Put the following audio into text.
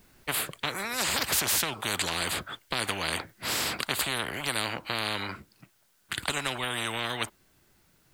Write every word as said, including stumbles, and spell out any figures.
If uh, Hicks is so good live, by the way. If you're, you know, um, I don't know where you are with